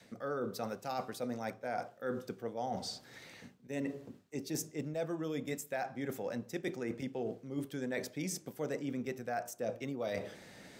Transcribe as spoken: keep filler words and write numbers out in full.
herbs on the top or something like that, herbs de Provence, then it just, it never really gets that beautiful. And typically people move to the next piece before they even get to that step anyway.